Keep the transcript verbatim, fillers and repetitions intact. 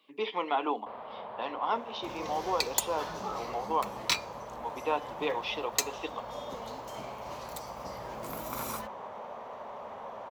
بيحمل المعلومة، لأنه أهم إشي في موضوع الإرشاد وموضوع مبيدات البيع والشراء وكذا الثقة.